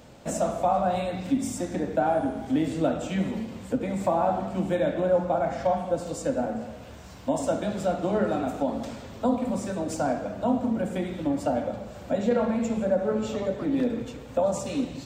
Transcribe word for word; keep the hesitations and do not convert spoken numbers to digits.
Essa fala entre secretário e legislativo, eu tenho falado que o vereador é o para-choque da sociedade. Nós sabemos a dor lá na ponta. Não que você não saiba, não que o prefeito não saiba, mas geralmente o vereador que chega primeiro. Então, assim,